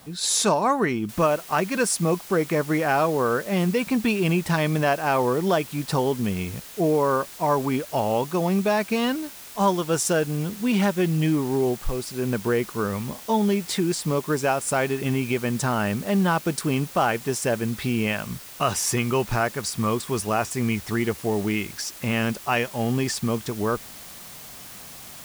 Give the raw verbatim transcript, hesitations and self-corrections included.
Sorry, but I get a smoke break every hour, and they can be any time in that hour like you told me. Or are we all going back in? All of a sudden, we have a new rule posted in the break room. Only two smokers outside at any given time, and not between five to seven p m A single pack of smokes was lasting me three to four weeks, and I only smoked at work